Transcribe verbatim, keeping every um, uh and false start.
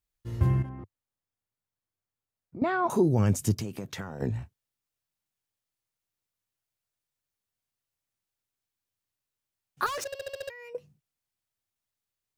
Now who wants to take a turn? I'll take a turn.